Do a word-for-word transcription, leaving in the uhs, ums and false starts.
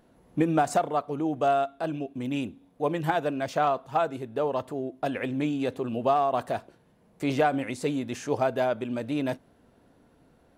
مما سر قلوب المؤمنين. ومن هذا النشاط هذه الدورة العلمية المباركة في جامع سيد الشهداء بالمدينة